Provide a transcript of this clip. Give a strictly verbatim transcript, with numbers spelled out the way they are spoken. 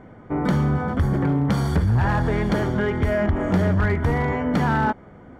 Happiness begets everything I